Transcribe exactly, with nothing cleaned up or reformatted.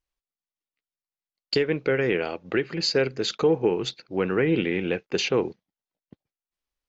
Kevin Pereira briefly served as co-host when Reilly left the show.